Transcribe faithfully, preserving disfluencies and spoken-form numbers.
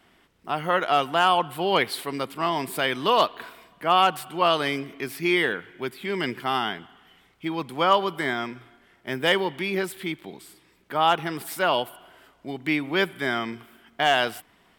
I heard a loud voice from the throne say, "Look, God's dwelling is here with humankind. He will dwell with them, and they will be his peoples. God himself will be with them as